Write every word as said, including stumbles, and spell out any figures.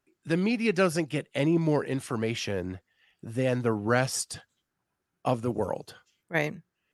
the media doesn't get any more information than the rest of the world. Right.